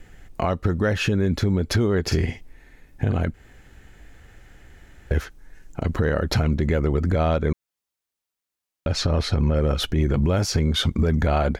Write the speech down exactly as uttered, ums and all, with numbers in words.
our progression into maturity. And I, if I pray our time together with God and bless us and let us be the blessings that God